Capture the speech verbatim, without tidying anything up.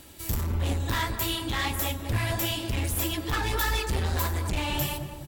With laughing eyes and curly hair, singing Polly Wolly Doodle all the day.